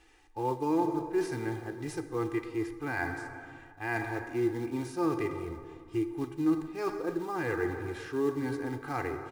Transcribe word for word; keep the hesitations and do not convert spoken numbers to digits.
Although the prisoner had disappointed his plans and had even insulted him, he could not help admiring his shrewdness and courage.